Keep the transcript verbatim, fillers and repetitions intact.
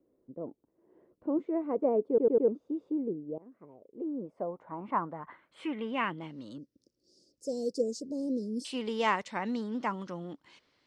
动，同时还在救援西西里沿海另一艘船上的叙利亚难民。在九十八名叙利亚船民当中，